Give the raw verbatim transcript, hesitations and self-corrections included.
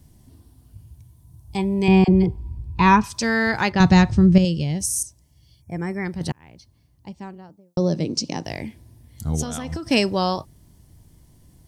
And then after I got back from Vegas and my grandpa died, I found out they were living together. Oh, so wow. I was like, okay, well,